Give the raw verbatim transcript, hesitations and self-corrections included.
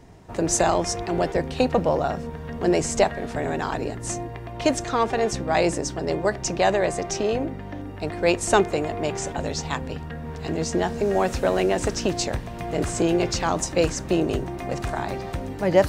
themselves and what they're capable of when they step in front of an audience. Kids' confidence rises when they work together as a team and create something that makes others happy. And there's nothing more thrilling as a teacher than seeing a child's face beaming with pride. My deaf